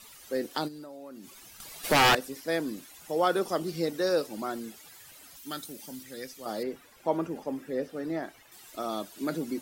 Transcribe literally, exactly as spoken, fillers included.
เป็น unknown file system เพราะว่าด้วยความที่ header ของมันมันถูก compress ไว้พอมันถูก compress ไว้เนี่ยเอ่อมันถูกบีบ